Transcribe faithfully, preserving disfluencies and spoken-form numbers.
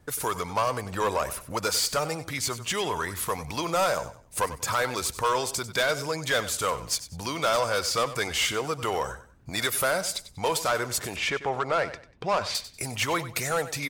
For the mom in your life with a stunning piece of jewelry from Blue Nile. From timeless pearls to dazzling gemstones, Blue Nile has something she'll adore. Need it fast? Most items can ship overnight. Plus, enjoy guaranteed